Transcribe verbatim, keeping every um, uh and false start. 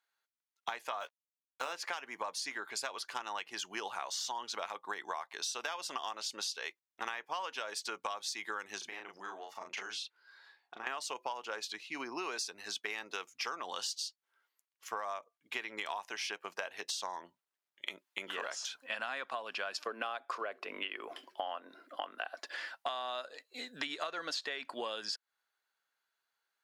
I thought, oh, that's got to be Bob Seger, because that was kind of like his wheelhouse, songs about how great rock is. So that was an honest mistake. And I apologize to Bob Seger and his band of werewolf hunters. And I also apologize to Huey Lewis and his band of journalists for uh, getting the authorship of that hit song in- incorrect. Yes. And I apologize for not correcting you on on that. Uh, the other mistake was